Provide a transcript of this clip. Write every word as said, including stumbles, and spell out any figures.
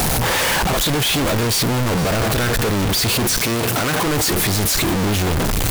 a především agresivního bratra, který psychicky a nakonec i fyzicky ubližuje.